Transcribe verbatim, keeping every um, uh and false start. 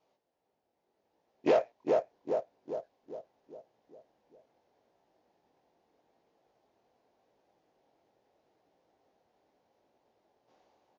Yeah, yeah, yeah, yeah, yeah, yeah, yeah, yeah.